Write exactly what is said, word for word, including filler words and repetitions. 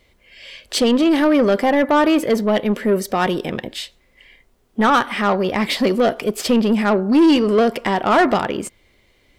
Changing how we look at our bodies is what improves body image. Not how we actually look, it's changing how we look at our bodies.